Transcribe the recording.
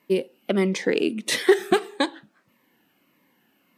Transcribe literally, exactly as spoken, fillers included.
am intrigued.